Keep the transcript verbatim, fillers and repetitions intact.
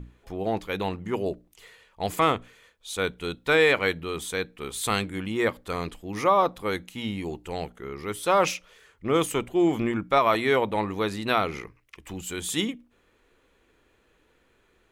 pour entrer dans le bureau. Enfin, cette terre est de cette singulière teinte rougeâtre qui, autant que je sache, ne se trouve nulle part ailleurs dans le voisinage. Tout ceci